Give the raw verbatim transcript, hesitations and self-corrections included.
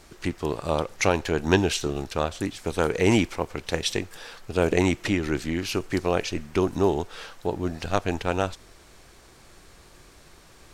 people are trying to administer them to athletes without any proper testing, without any peer review, so people actually don't know what would happen to an athlete.